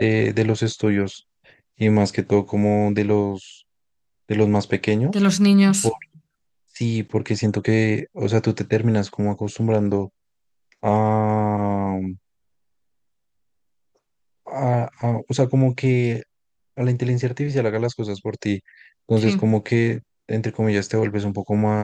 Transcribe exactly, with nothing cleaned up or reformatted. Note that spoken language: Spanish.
de, de los estudios y más que todo como de los, de los más De pequeños. los niños. Por- sí, porque siento que, o sea, tú te terminas como acostumbrando a, a- a- o sea, como que a la inteligencia artificial haga las cosas por ti. Entonces, Sí. como que, entre comillas, te vuelves un poco más